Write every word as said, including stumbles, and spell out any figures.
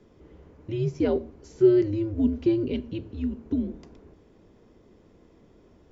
Li Xiao Se, Lim Boon Keng, and Ip Yiu Tung.